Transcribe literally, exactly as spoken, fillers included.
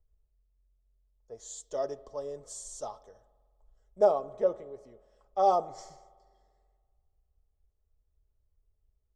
They started playing soccer. No, I'm joking with you. Um,